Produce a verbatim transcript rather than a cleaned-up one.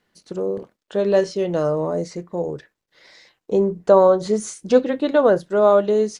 registro relacionado a ese cobro. Entonces, yo creo que lo más probable es